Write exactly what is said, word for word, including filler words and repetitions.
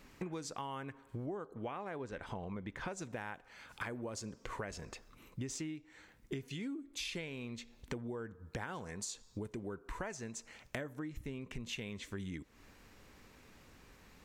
was on work while I was at home, and because of that, I wasn't present. You see, if you change the word balance with the word presence, everything can change for you.